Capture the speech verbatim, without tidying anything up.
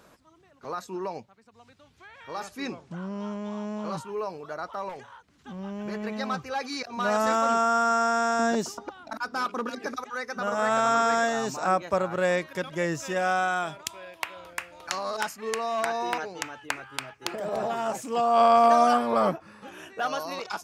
Kelas lu Long. Kelas Vin. Hmm. Kelas lu Long, udah rata Long. Hmm. Baterainya mati lagi sama nice. Rata upper bracket, upper bracket, upper bracket, nice. Upper bracket guys ya. Kelas lu Long. Mati mati mati mati mati. Kelas Long. Lama sendiri.